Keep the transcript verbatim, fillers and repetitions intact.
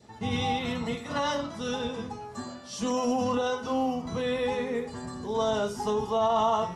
Imigrante, chorando pela saudade,